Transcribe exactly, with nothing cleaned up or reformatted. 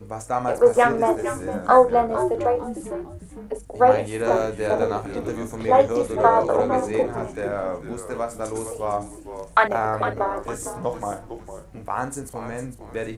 Was damals passiert ist, ist ich meine, jeder, der danach ein Interview von mir gehört oder, oder gesehen hat, der wusste, was da los war. Ähm, das ist nochmal ein Wahnsinnsmoment, werde ich